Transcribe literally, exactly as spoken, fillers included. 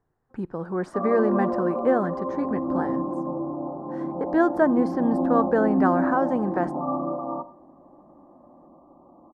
people who are severely mentally ill into treatment plans. It builds on Newsom's twelve billion dollars housing investment